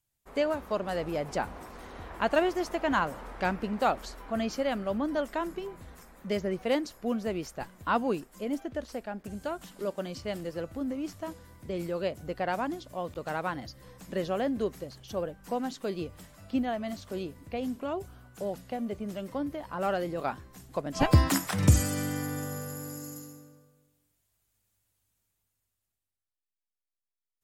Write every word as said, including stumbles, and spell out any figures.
Teva forma de viatjar. A través d'este canal, Camping Talks, coneixerem el món del càmping des de diferents punts de vista. Avui, en este tercer Camping Talks, lo coneixerem des del punt de vista del lloguer de caravanes o autocaravanes, resolent dubtes sobre com escollir, quin element escollir, què inclou o què hem de tindre en compte a l'hora de llogar. Comencem?